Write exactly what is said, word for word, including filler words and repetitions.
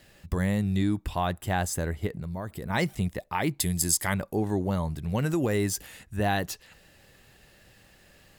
brand new podcasts that are hitting the market. And I think that iTunes is kind of overwhelmed. And one of the ways that